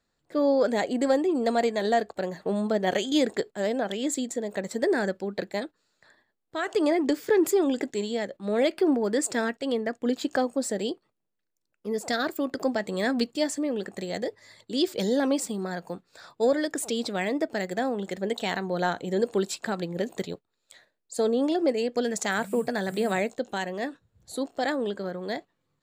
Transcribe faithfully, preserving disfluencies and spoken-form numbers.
So அந்த இது வந்து இந்த மாதிரி நல்லா இருக்குது பாருங்கள், ரொம்ப நிறைய இருக்குது. அதாவது நிறைய சீட்ஸ் எனக்கு கிடச்சது, நான் அதை போட்டிருக்கேன். பார்த்தீங்கன்னா டிஃப்ரென்ஸே உங்களுக்கு தெரியாது. முளைக்கும் போது ஸ்டார்டிங் இந்த புளிச்சிக்காவுக்கும் சரி இந்த ஸ்டார் ஃப்ரூட்டுக்கும் பார்த்தீங்கன்னா வித்தியாசமே உங்களுக்கு தெரியாது. லீஃப் எல்லாமே சேமாக இருக்கும். ஓரளவுக்கு ஸ்டேஜ் வளர்ந்த பிறகு தான் உங்களுக்கு இது வந்து கேரம்போலா, இது வந்து புளிச்சிக்கா அப்படிங்கிறது தெரியும். ஸோ நீங்களும் இதே போல் இந்த ஸ்டார் ஃப்ரூட்டை நல்லபடியாக வளர்த்து பாருங்கள், சூப்பராக உங்களுக்கு வருங்க.